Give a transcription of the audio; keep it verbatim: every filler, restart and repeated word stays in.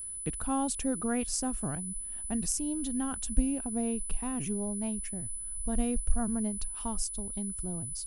It caused her great suffering, and seemed not to be of a casual nature, but a permanent hostile influence,